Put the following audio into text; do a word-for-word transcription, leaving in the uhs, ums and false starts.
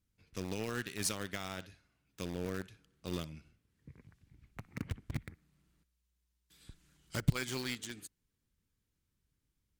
The Lord is our God, the Lord alone. I pledge allegiance